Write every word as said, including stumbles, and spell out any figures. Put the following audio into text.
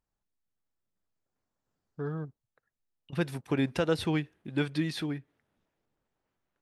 Hein. En fait, vous prenez une Tana souris, une neuf D I souris.